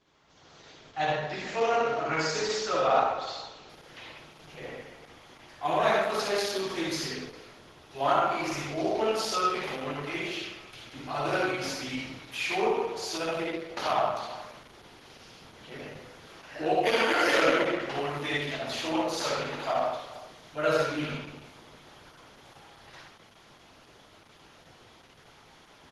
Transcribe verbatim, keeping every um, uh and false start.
and different resistor values. Okay. I want to emphasize two things here. One is the open circuit voltage, the other is the short circuit current. Okay. Open circuit voltage and short circuit current. What does it mean?